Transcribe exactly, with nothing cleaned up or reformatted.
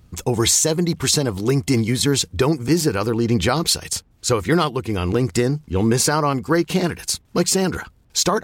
Over seventy percent of LinkedIn users don't visit other leading job sites. So if you're not looking on LinkedIn, you'll miss out on great candidates like Sandra. Start